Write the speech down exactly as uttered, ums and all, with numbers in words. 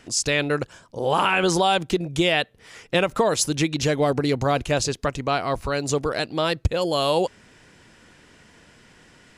Standard, live as live can get. And of course, the Jiggy Jaguar Radio broadcast is brought to you by our friends over at MyPillow.